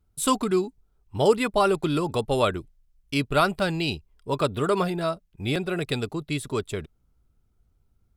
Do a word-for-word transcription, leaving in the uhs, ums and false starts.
అశోకుడు మౌర్య పాలకుల్లో గొప్పవాడు, ఈ ప్రాంతాన్ని ఒక దృఢమైన నియంత్రణ కిందకు తీసుకువచ్చాడు.